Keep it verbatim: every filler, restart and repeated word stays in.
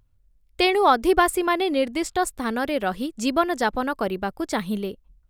ତେଣୁ ଅଧିବାସୀମାନେ ନିର୍ଦ୍ଦିଷ୍ଟ ସ୍ଥାନରେ ରହି ଜୀବନଯାପନ କରିବାକୁ ଚାହିଁଲେ ।